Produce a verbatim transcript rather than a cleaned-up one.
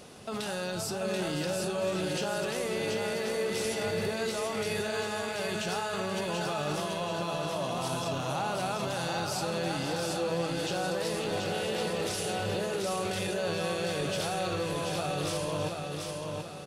سید الشریف دل و میره کربلا از حرم سید الشریف دل و میره کربلا